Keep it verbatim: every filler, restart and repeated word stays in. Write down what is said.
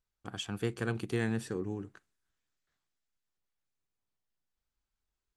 عشان فيها كلام كتير انا نفسي اقوله لك.